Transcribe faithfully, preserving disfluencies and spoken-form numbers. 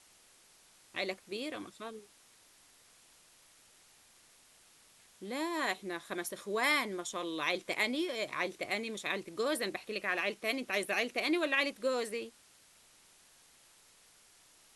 عيلة كبيرة ما شاء الله. لا احنا خمس اخوان ما شاء الله. عيلة اني عيلة اني مش عيلة جوز. انا بحكي لك على عيلة تاني. انت عايزة عيلة اني ولا عيلة جوزي؟